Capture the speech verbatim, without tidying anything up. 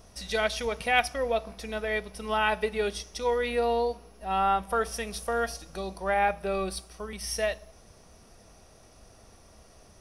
To Joshua Casper, welcome to another Ableton Live video tutorial. Uh, first things first, go grab those preset